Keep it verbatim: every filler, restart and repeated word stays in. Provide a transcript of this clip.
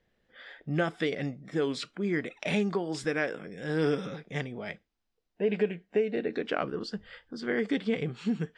nothing, and those weird angles that I, ugh, anyway, they did a good, they did a good job. It was a, it was a very good game.